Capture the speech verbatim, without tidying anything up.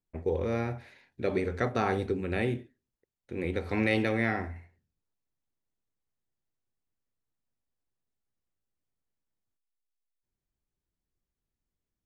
của đặc biệt là cấp ba như tụi mình ấy. Tôi nghĩ là không nên đâu nha.